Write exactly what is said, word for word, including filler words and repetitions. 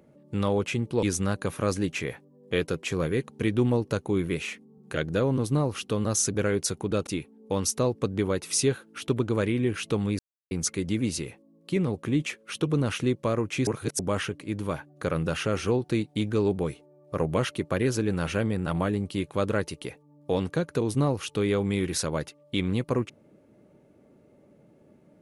Но очень плохо. И знаков различия. Этот человек придумал такую вещь. Когда он узнал, что нас собираются куда-то идти, он стал подбивать всех, чтобы говорили, что мы из украинской дивизии. Кинул клич, чтобы нашли пару чистых рубашек и два карандаша, желтый и голубой. Рубашки порезали ножами на маленькие квадратики. Он как-то узнал, что я умею рисовать, и мне поручил